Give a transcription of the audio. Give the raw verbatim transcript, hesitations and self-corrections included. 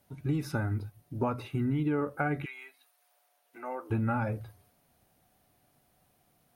listened, but he neither agreed nor denied.